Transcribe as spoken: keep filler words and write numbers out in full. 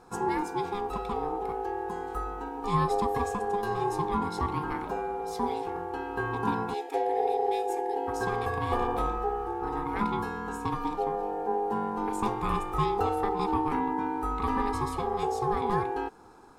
más vigente que nunca. Dios te ofrece este inmenso y glorioso regalo, su Hijo, y te invita con una inmensa compasión a creer en Él, honorarlo y servirlo. Acepta este inefable regalo, reconoce su inmenso valor